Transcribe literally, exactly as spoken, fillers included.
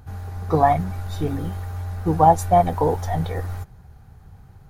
Glenn Healy, who was then a goaltender.